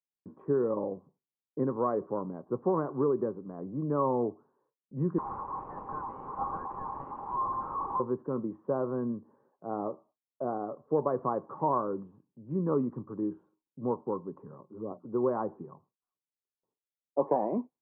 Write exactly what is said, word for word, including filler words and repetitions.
material in a variety of formats. The format really doesn't matter. You know, you can, if it's going to be seven uh, uh, four by five cards, you know you can produce more board material, is the way I feel. Okay.